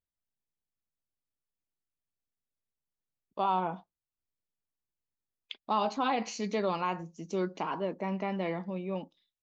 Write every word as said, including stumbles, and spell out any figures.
哇哇，我超爱吃这种辣子鸡，就是炸的干干的，然后用